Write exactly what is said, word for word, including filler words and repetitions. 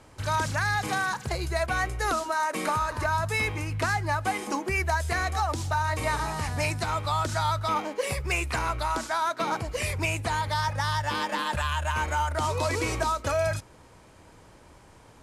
Con Raga y llevando marco, ya viví caña, en tu vida te acompaña. Mi toco roco, mi toco roco, mi taga ra ra ra ra ra roco y vida te